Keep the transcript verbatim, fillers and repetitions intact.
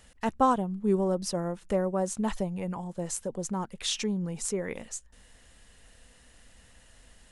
At bottom, we will observe there was nothing in all this that was not extremely serious.